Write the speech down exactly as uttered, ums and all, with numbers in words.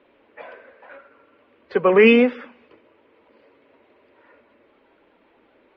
to believe